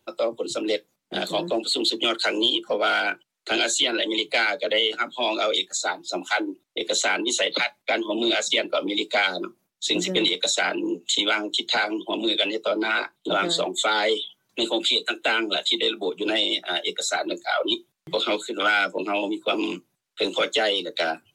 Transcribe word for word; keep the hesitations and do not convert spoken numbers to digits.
ต่อผลสำเร็จของกองประชุมสุดยอดครั้งนี้เพราะว่าทางอาเซียนและอเมริกาก็ได้รับรองเอาเอกสารสำคัญเอกสารวิสัยทัศน์การร่วมมืออาเซียนกับอเมริกาเนาะซึ่งสิเป็นเอกสารที่วางทิศทางร่วมมือกันในต่อหน้าระหว่างสองฝ่ายในขอบเขตต่างๆและที่ได้ระบุอยู่ในเอกสารดังกล่าวนี้พวกเฮาคิดว่าพวกเฮามีความพึงพอใจและก็